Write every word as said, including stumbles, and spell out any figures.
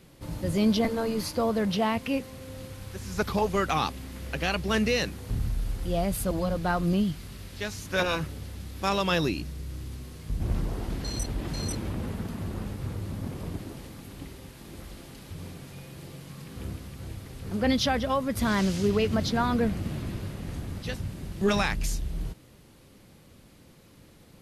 Does InGen know you stole their jacket? This is a covert op. I gotta blend in. Yeah, so what about me? Just, uh, follow my lead. I'm gonna charge overtime if we wait much longer. Just relax.